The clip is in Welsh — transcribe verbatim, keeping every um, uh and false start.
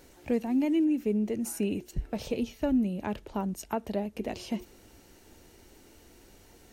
Roedd angen i ni fynd yn syth, felly aethon ni a'r plant adre gyda'r llythyr.